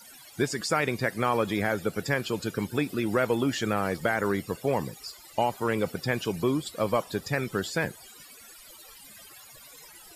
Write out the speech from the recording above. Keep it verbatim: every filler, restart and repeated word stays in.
This exciting technology has the potential to completely revolutionize battery performance, offering a potential boost of up to ten percent.